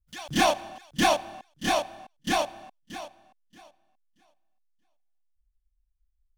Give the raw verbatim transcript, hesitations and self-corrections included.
Yo, yo, yo, yo, yo.